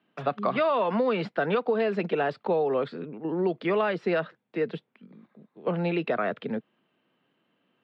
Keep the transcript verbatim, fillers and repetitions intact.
Muistatko? Joo, muistan. Joku helsinkiläiskoulu, lukiolaisia tietysti, on niin ikärajatkin nyt.